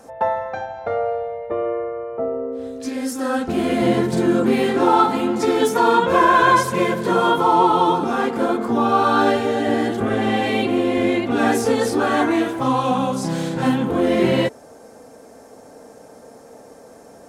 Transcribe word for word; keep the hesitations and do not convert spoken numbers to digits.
'Tis the gift to be loving, 'tis the best gift of all, like a quiet rain, it blesses where it falls, and with